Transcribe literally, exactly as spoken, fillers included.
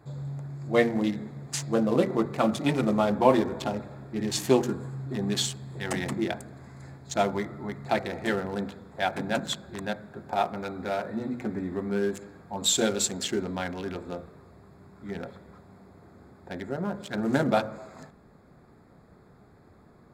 when we when the liquid comes into the main body of the tank, it is filtered in this area here. So we, we take a hair and lint out in that in that department, and, uh, and then it can be removed on servicing through the main lid of the unit. Thank you very much. And remember,